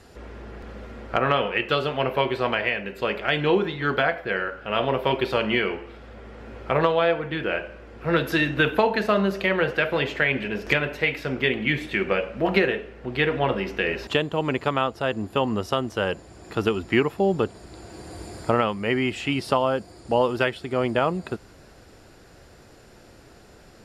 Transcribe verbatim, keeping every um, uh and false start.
I don't know, it doesn't want to focus on my hand. It's like, I know that you're back there and I want to focus on you. I don't know why it would do that. I don't know, it's, the focus on this camera is definitely strange and it's gonna take some getting used to, but we'll get it. We'll get it one of these days. Jen told me to come outside and film the sunset because it was beautiful, but I don't know, maybe she saw it while it was actually going down. Cause